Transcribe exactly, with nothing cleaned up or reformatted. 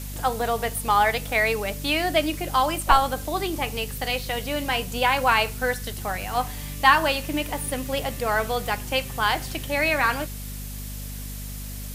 a little bit smaller to carry with you, then you could always follow the folding techniques that I showed you in my D I Y purse tutorial. That way you can make a simply adorable duct tape clutch to carry around with